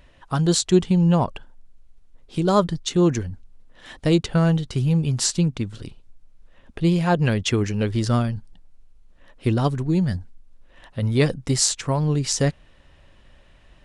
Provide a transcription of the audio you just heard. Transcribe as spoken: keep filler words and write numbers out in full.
understood him not. He loved children. They turned to him instinctively, but he had no children of his own. He loved women, and yet this strongly sexual